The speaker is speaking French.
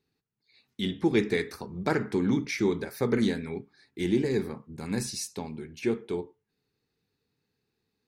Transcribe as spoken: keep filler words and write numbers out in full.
Il pourrait être Bartoluccio da Fabriano et l'élève d'un assistant de Giotto.